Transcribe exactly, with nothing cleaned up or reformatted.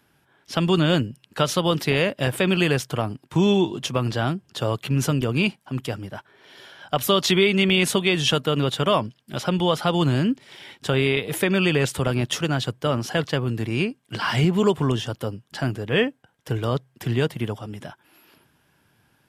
삼 부는 갓서번트의 패밀리 레스토랑 부주방장 저 김성경이 함께합니다. 앞서 지베이님이 소개해 주셨던 것처럼 삼 부와 사 부는 저희 패밀리 레스토랑에 출연하셨던 사역자분들이 라이브로 불러주셨던 찬양들을 들러, 들려드리려고 합니다.